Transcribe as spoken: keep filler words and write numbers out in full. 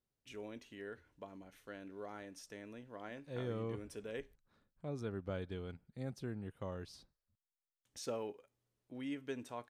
joined here by my friend Ryan Stanley. Ryan, how Ayo. Are you doing today? How's everybody doing? Answer in your cars. So we've been talking